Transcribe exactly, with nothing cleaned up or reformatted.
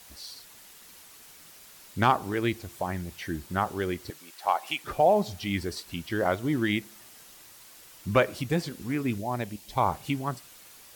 Not really to find the truth, not really to be taught. He calls Jesus teacher, as we read, but he doesn't really want to be taught. He wants